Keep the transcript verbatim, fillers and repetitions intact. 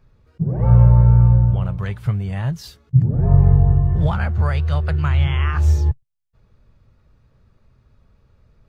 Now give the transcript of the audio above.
Want a break from the ads? Want to break open my ass?